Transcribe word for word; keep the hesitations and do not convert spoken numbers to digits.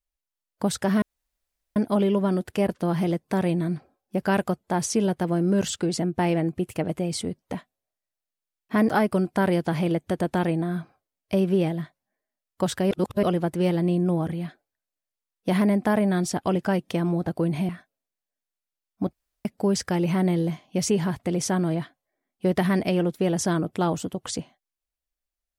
koska hän oli luvannut kertoa heille tarinan ja karkottaa sillä tavoin myrskyisen päivän pitkäveteisyyttä. Hän aikonut tarjota heille tätä tarinaa, ei vielä, koska he olivat vielä niin nuoria. Ja hänen tarinansa oli kaikkea muuta kuin he. Mutta he kuiskaili hänelle ja sihahteli sanoja, joita hän ei ollut vielä saanut lausutuksi.